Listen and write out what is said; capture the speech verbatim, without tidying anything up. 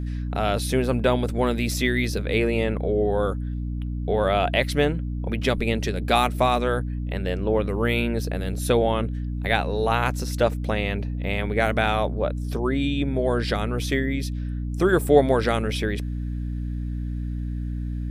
Uh, as soon as I'm done with one of these series of Alien or or uh, X-Men, I'll be jumping into The Godfather, and then Lord of the Rings, and then so on. I got lots of stuff planned, and we got about, what, three more genre series? Three or four more genre series